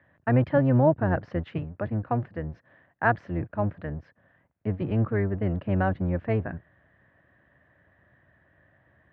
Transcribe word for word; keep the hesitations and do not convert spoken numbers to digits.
I may tell you more, perhaps, said she, but in confidence, absolute confidence, if the inquiry within came out in your favor.